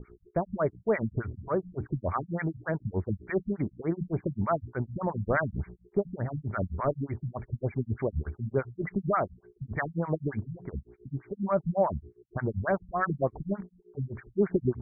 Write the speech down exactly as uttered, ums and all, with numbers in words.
That's why Quint is priceless to high-dynamic principles of fifty to eighty percent less than similar brands. Simply helps on five years of commercial disruptors and just sixty bucks. Exactly on the way you get. You see much more. And the best part about Quint is exclusively